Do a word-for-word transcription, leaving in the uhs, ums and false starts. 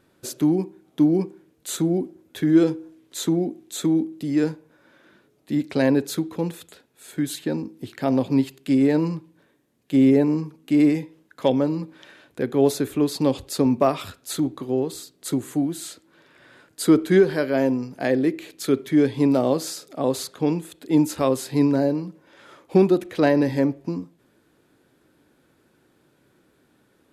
Du, du, zu, Tür, zu, zu dir. Die kleine Zukunft, Füßchen, ich kann noch nicht gehen, gehen, geh, kommen. Der große Fluss noch zum Bach, zu groß, zu Fuß. Zur Tür herein, eilig, zur Tür hinaus, Auskunft, ins Haus hinein. Hundert kleine Hemden,